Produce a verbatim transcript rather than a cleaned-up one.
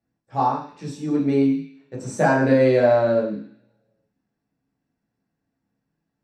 talk, just you and me. It's a Saturday. Uh,